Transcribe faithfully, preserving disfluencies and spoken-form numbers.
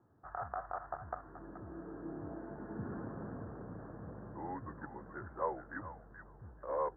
Tudo que você já ouviu